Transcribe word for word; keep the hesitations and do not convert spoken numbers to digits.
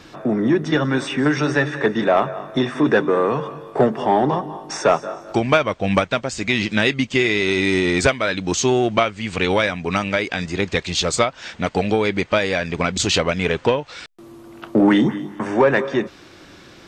Ou mieux dire Monsieur Joseph Kabila, il faut d'abord comprendre ça. Combat va combattant parce que naebi ke Zambala Liboso ba vivre wa ya mbonangai en direct à Kinshasa na Congo ebe pa ya ndeko na biso Chabani Record. Oui, voilà qui est